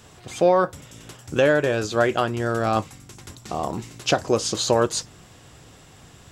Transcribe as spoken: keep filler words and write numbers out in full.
before. There it is, right on your uh, um, checklist of sorts.